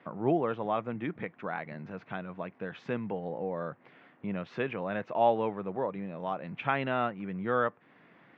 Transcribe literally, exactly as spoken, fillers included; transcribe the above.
rulers, a lot of them do pick dragons as kind of like their symbol or, you know, sigil, and it's all over the world. Even a lot in China, even Europe.